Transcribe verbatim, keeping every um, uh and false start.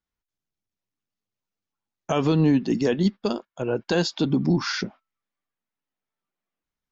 Avenue des Galipes à La Teste-de-Buch